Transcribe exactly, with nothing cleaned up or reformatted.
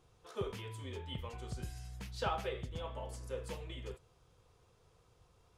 特别注意的地方就是下背一定要保持在中立的。